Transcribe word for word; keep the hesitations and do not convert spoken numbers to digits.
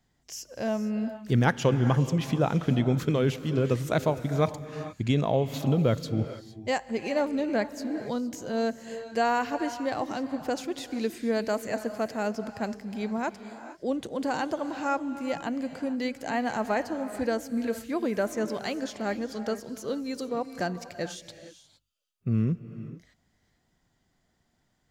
Ähm, Ihr merkt schon, wir machen ziemlich viele Ankündigungen für neue Spiele. Das ist einfach, wie gesagt, wir gehen auf Nürnberg zu. Ja, wir gehen auf Nürnberg zu und äh, da habe ich mir auch angeguckt, was Switch-Spiele für das erste Quartal so bekannt gegeben hat. Und unter anderem haben die angekündigt eine Erweiterung für das Mille Fiori, das ja so eingeschlagen ist und das uns irgendwie so überhaupt gar nicht casht. Mhm.